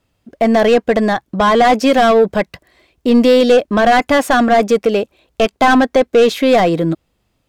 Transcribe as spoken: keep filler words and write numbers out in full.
എന്നറിയപ്പെടുന്ന ബാലാജി റാവു ഭട്ട് ഇന്ത്യയിലെ മറാഠാ സാമ്രാജ്യത്തിലെ എട്ടാമത്തെ പേഷ്വയായിരുന്നു.